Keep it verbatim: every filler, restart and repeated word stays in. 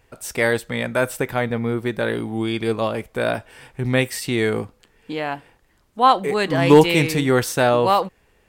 That scares me, and that's the kind of movie that I really like. That it makes you. Yeah. What would I do? Look into yourself. What